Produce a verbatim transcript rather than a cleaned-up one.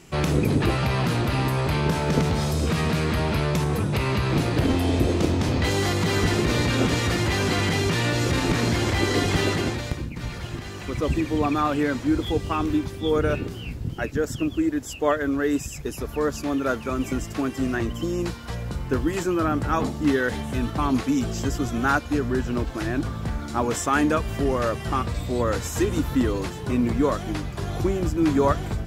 What's up, people? I'm out here in beautiful Palm Beach, Florida. I just completed Spartan Race. It's the first one that I've done since twenty nineteen. The reason that I'm out here in Palm Beach, this was not the original plan. I was signed up for for Citi Field in New York, in Queens, New York.